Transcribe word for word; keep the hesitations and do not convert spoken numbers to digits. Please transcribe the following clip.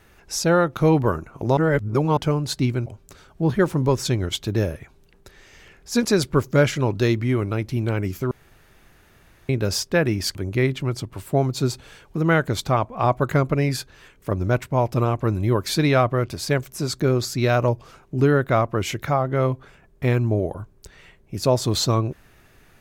Sarah Coburn, alumna of Norton Stephen. We'll hear from both singers today. Since his professional debut in nineteen ninety-three, he gained a steady engagements of performances with America's top opera companies, from the Metropolitan Opera and the New York City Opera to San Francisco, Seattle, Lyric Opera, Chicago, and more. He's also sung